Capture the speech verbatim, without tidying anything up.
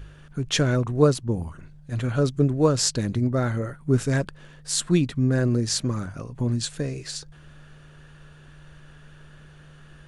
Her child was born, and her husband was standing by her with that sweet manly smile upon his face.